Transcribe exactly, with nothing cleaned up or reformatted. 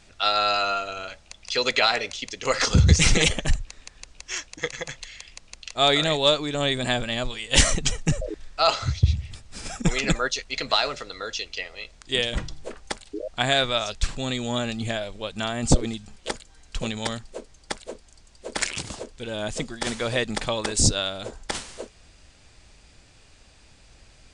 Uh, kill the guide and keep the door closed. Oh, you All know right. what? We don't even have an ammo yet. Oh, we need a merchant. You can buy one from the merchant, can't we? Yeah. I have uh, twenty-one, and you have what, nine? So we need twenty more. But uh, I think we're gonna go ahead and call this. Uh,